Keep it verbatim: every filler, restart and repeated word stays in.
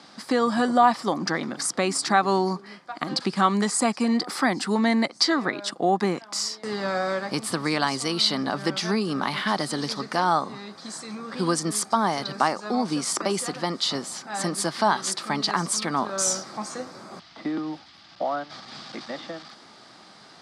fulfill her lifelong dream of space travel and become the second French woman to reach orbit. It's the realization of the dream I had as a little girl, who was inspired by all these space adventures since the first French astronauts. Two, one, ignition.